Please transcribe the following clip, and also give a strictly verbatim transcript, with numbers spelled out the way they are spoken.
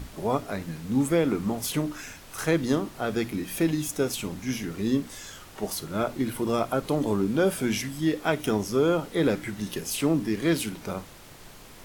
droit à une nouvelle mention très bien avec les félicitations du jury. Pour cela, il faudra attendre le neuf juillet à quinze heures et la publication des résultats.